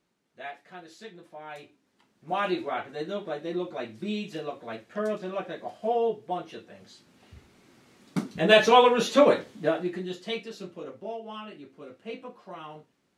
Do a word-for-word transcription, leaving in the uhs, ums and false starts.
that kind of signify Mardi Gras. They look like they look like beads, they look like pearls, they look like a whole bunch of things. And that's all there is to it. Now, you can just take this and put a bow on it, you put a paper crown,